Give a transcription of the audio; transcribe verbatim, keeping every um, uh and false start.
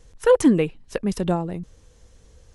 "Certainly," said Mister Darling.